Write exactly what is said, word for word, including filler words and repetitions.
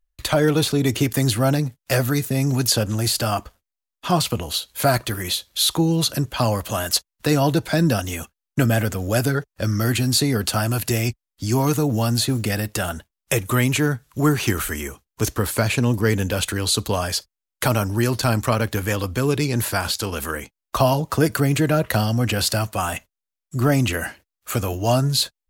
tirelessly to keep things running, everything would suddenly stop. Hospitals, factories, schools, and power plants, they all depend on you. No matter the weather, emergency, or time of day, you're the ones who get it done. At Grainger, we're here for you with professional-grade industrial supplies. Count on real-time product availability and fast delivery. Call, click Grainger dot com, or just stop by. Grainger, for the ones